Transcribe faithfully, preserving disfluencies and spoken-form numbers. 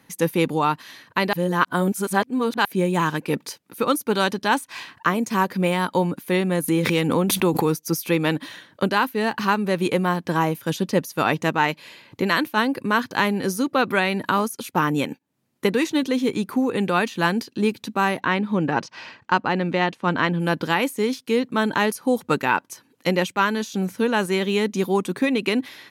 Februar, ein Tag uns seit vier Jahre gibt. Für uns bedeutet das, ein Tag mehr, um Filme, Serien und Dokus zu streamen. Und dafür haben wir wie immer drei frische Tipps für euch dabei. Den Anfang macht ein Superbrain aus Spanien. Der durchschnittliche I Q in Deutschland liegt bei hundert. Ab einem Wert von hundertdreißig gilt man als hochbegabt. In der spanischen Thriller-Serie Die Rote Königin